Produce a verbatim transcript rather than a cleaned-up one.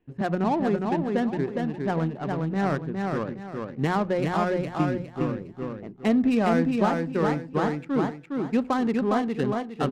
Have always been centered in the telling of America's story. Now they are these stories. And N P R's Black Stories, Black Truth. You'll find a collection of